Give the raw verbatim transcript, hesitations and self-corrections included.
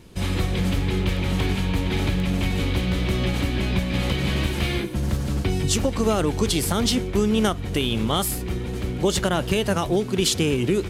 時刻はろくじさんじゅっぷんになっています。ごじからケイタがお送りしている